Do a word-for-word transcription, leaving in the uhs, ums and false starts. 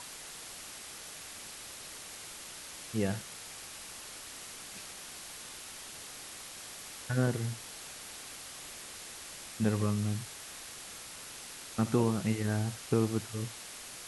Iya. Bener. Bener banget. Orang tua, iya, betul betul.